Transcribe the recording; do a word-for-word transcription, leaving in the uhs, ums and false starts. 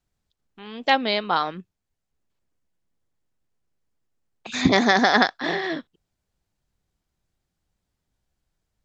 Mm, también va.